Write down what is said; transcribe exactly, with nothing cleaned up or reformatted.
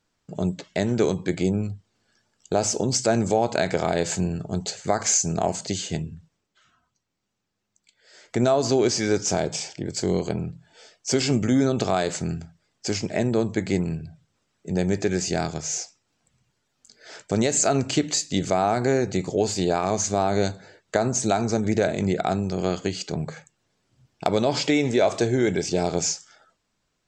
und Ende und Beginn, lass uns dein Wort ergreifen und wachsen auf dich hin. Genau so ist diese Zeit, liebe Zuhörerinnen, zwischen Blühen und Reifen, zwischen Ende und Beginn, in der Mitte des Jahres. Von jetzt an kippt die Waage, die große Jahreswaage, ganz langsam wieder in die andere Richtung. Aber noch stehen wir auf der Höhe des Jahres